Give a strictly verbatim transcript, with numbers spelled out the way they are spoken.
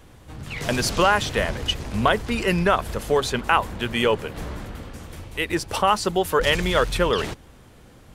and the splash damage might be enough to force him out into the open. It is possible for enemy artillery